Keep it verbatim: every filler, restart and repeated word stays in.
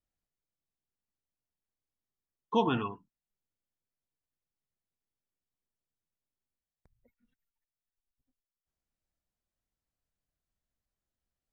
Come no?